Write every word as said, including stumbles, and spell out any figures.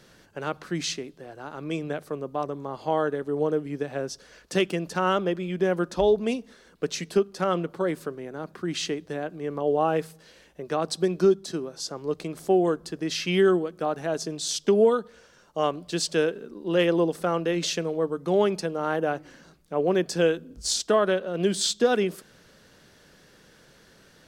And I appreciate that. I mean that from the bottom of my heart. Every one of you that has taken time, maybe you never told me, but you took time to pray for me. And I appreciate that, me and my wife. And God's been good to us. I'm looking forward to this year, what God has in store. Um, just to lay a little foundation on where we're going tonight, I, I wanted to start a, a new study.